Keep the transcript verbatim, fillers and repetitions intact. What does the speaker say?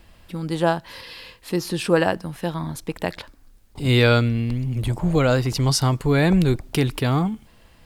qui ont déjà fait ce choix-là d'en faire un spectacle. Et euh, du coup, voilà, effectivement, c'est un poème de quelqu'un.